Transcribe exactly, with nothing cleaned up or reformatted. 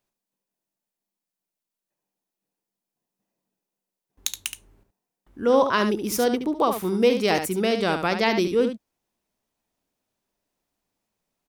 Lo àmì ìsọdipúpọ̀ fún méje àti mẹ́jọ àbájáde yóò